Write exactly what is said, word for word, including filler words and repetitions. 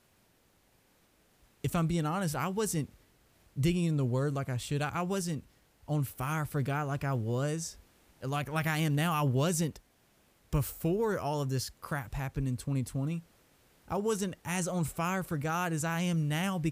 if I'm being honest, I wasn't digging in the word like I should. I, I wasn't on fire for God like I was, like like I am now. I wasn't before all of this crap happened in twenty twenty. I wasn't as on fire for God as I am now